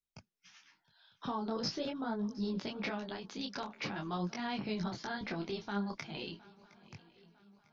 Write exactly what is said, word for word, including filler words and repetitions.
何老師問現正在荔枝角長茂街勸學生早啲返屋企